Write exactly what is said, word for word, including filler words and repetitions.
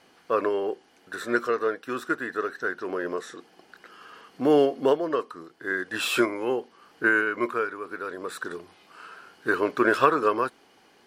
あのですね、体に気をつけていただきたいと思います。もう間もなく、えー、立春を、えー、迎えるわけでありますけども、えー、本当に春が待ち